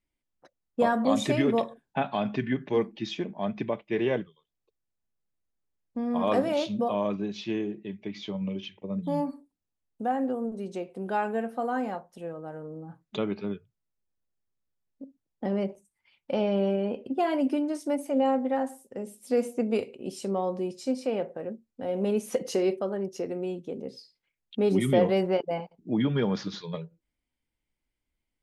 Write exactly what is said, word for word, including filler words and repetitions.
A- Ya bu şey Antibiyotik, bu ha, antibiyotik kesiyorum. Antibakteriyel bu. Hmm, Ağız evet için, bu ağız şey enfeksiyonları için falan iyi. hı, ben de onu diyecektim. Gargara falan yaptırıyorlar onunla. Tabii tabii. Evet. Ee, yani gündüz mesela biraz e, stresli bir işim olduğu için şey yaparım. E, Melisa çayı falan içerim, iyi gelir. Melisa, Uyumuyor. rezene. Uyumuyor musun sonra?